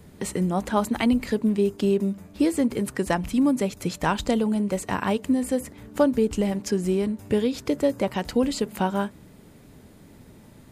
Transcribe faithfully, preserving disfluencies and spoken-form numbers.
es in Nordhausen einen Krippenweg geben. Hier sind insgesamt siebenundsechzig Darstellungen des Ereignisses von Bethlehem zu sehen, berichtete der katholische Pfarrer